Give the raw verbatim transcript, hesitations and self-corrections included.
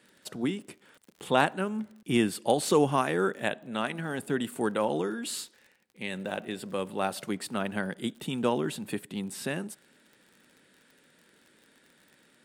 week. Platinum is also higher at nine hundred thirty-four dollars, and that is above last week's nine hundred eighteen dollars and fifteen cents.